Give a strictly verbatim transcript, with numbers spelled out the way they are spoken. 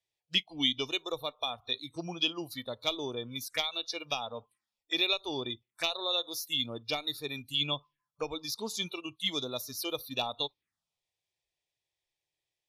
di cui dovrebbero far parte i comuni dell'Ufita, Calore, Miscano e Cervaro. I relatori, Carola D'Agostino e Gianni Ferentino, dopo il discorso introduttivo dell'assessore affidato,